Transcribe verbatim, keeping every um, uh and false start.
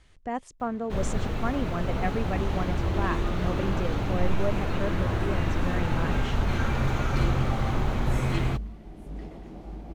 Beth's bundle was such a funny one that everybody wanted to laugh and nobody did, or it would have hurt her feelings very much.